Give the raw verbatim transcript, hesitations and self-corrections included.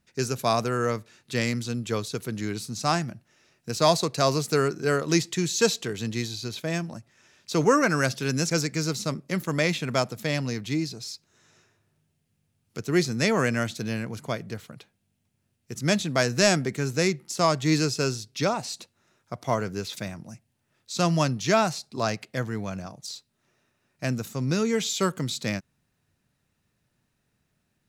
is the father of James and Joseph and Judas and Simon. This also tells us there, there are at least two sisters in Jesus' family. So we're interested in this because it gives us some information about the family of Jesus. But the reason they were interested in it was quite different. It's mentioned by them because they saw Jesus as just a part of this family, someone just like everyone else. And the familiar circumstance